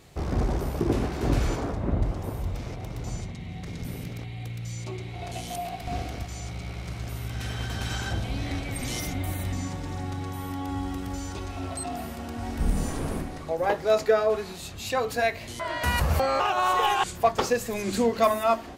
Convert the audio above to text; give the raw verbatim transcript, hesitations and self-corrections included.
Alright, let's go. This is Showtech. Fuck the system tour coming up.